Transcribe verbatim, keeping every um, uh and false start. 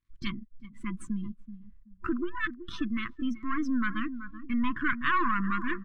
Then, said Smee, could we not kidnap these boys' mother and make her our mother?